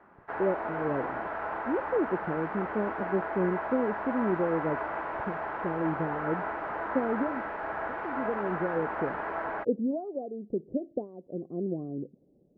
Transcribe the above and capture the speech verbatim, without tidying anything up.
Yeah, right. I also like the color template of this one. So it's giving me very, like, pastel-y vibes. So, yeah, I think you're going to enjoy it, too. If you are ready to kick back and unwind,